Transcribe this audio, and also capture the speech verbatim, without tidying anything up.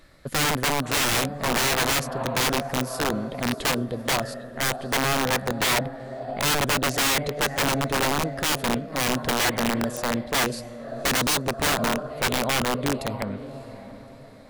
find them dry, and all the rest of the body consumed and turned to dust, after the manner of the dead, and they desired to put them into a new coffin, and to lay them in the same place, but above the pavement, for the order due to him.